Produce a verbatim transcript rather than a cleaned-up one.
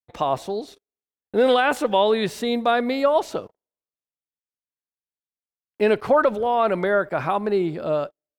apostles. And then last of all, he was seen by me also. In a court of law in America, how many uh,